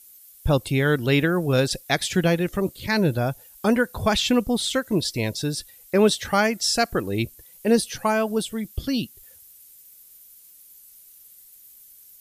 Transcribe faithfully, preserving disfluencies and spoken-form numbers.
Peltier later was extradited from Canada under questionable circumstances and was tried separately, and his trial was replete